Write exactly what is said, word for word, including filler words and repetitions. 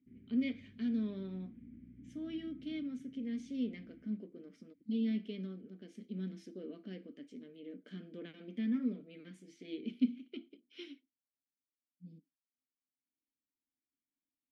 ね、あの、そういう系も好きだし、なんか韓国のその恋愛系の、なんかす今のすごい若い子たちが見るカンドラみたいなのも見ますし。うん。